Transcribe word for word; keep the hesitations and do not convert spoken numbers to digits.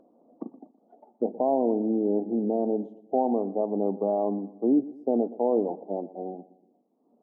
The following year, he managed former Governor Brown's brief senatorial campaign.